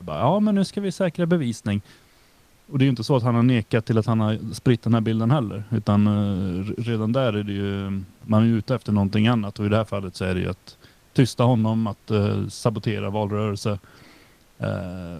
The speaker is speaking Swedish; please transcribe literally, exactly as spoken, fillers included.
Bara, ja, men nu ska vi säkra bevisning. Och det är ju inte så att han har nekat till att han har spritt den här bilden heller. Utan uh, redan där är det ju, man är ute efter någonting annat. Och i det här fallet så är det ju att tysta honom, att uh, sabotera valrörelse. Uh,